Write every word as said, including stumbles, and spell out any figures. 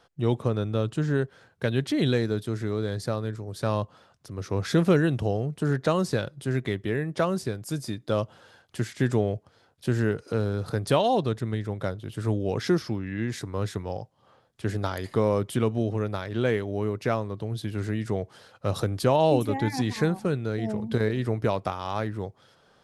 有可能的，就是感觉这一类的，就是有点像那种像怎么说身份认同，就是彰显，就是给别人彰显自己的，就是这种就是呃很骄傲的这么一种感觉，就是我是属于什么什么，就是哪一个俱乐部或者哪一类，我有这样的东西，就是一种呃很骄傲的兴趣爱对自己身好，份的一种对，对一种表达，一种。